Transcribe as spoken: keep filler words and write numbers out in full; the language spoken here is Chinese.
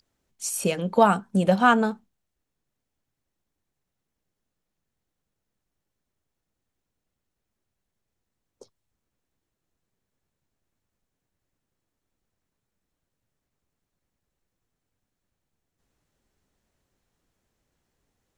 闲逛，你的话呢？